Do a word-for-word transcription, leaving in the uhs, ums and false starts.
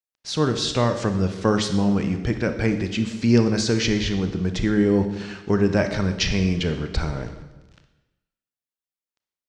sort of start from the first moment you picked up paint? Did you feel an association with the material, or did that kind of change over time?